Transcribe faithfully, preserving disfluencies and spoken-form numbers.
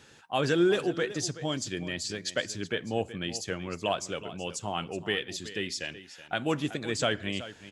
I was a little bit disappointed in this. I expected a bit more from these two and would have liked a little bit more time, albeit this was decent. And um, what do you think of this opening?